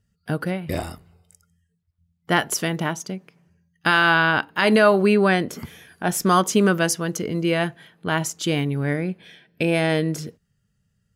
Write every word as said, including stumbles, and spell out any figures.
Okay. Yeah. That's fantastic. Uh, I know we went, a small team of us went to India last January, and